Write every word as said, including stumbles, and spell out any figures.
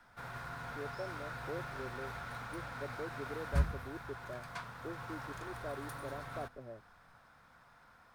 ਚੇਤਨ ਨੇ ਉਸ ਵੇਲੇ ਜਿਸ ਵੱਡੇ ਜਿਗਰੇ ਦਾ ਸਬੂਤ ਦਿੱਤਾ, ਉਸ ਦੀ ਜਿਤਨੀ ਤਾਰੀਫ਼ ਕਰਾਂ ਘੱਟ ਹੈ।